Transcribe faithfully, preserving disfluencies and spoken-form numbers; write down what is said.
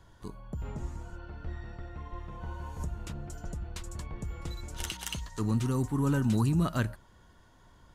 তো বন্ধুরা, উপরওয়ালার মহিমা আর